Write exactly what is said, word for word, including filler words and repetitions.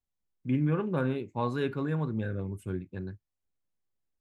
Bilmiyorum da hani fazla yakalayamadım yani ben bu söylediklerini.